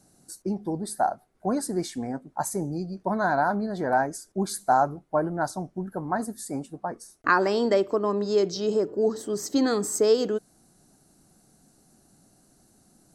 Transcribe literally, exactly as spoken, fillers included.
em todo o estado. Com esse investimento, a CEMIG tornará Minas Gerais o estado com a iluminação pública mais eficiente do país. Além da economia de recursos financeiros,